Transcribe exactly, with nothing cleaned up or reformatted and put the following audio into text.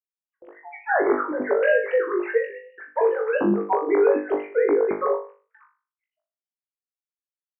Hay escuchado de Wichel, colaborando con diversos periódicos.